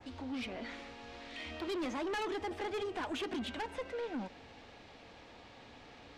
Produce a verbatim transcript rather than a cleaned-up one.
Ty kůže. To by mě zajímalo, kde ten Freddy lítá. Už je pryč dvacet minut.